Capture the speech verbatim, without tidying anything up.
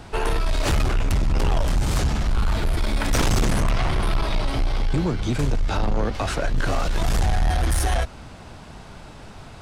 You were given the power of a god.